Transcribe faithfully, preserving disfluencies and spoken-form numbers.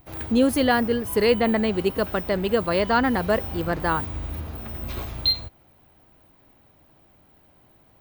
நியூசிலாந்தில் சிறை தண்டனை விதிக்கப்பட்ட மிக வயதான நபர் இவர்தான்.